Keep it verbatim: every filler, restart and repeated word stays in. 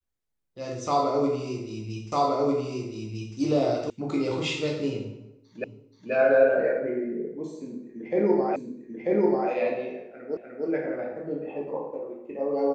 لا دي صعبة قوي، دي دي دي صعبة قوي، دي دي دي تقيلة، ممكن يخش فيها اتنين. لا لا لا يا ابني، بص الحلو مع الحلو مع يعني، انا بقول انا بقول لك انا بحب المحل اكتر بكتير قوي